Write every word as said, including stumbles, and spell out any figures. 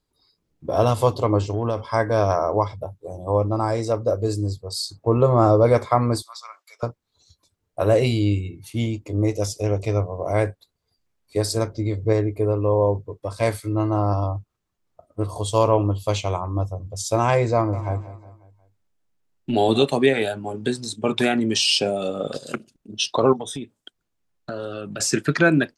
بقالها فترة مشغولة بحاجة واحدة، يعني هو إن أنا عايز أبدأ بيزنس. بس كل ما باجي أتحمس مثلا كده ألاقي في كمية أسئلة كده، ببقى قاعد في أسئلة بتيجي في بالي كده، اللي هو ب- بخاف إن أنا من الخسارة ومن الفشل عامة، بس أنا عايز أعمل حاجة. ما هو ده طبيعي يعني، ما هو البيزنس برضه يعني مش آه، مش قرار بسيط. آه، بس الفكرة انك